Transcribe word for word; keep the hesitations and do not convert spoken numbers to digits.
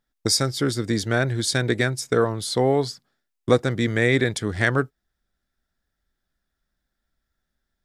The censers of these men who sinned against their own souls, let them be made into hammered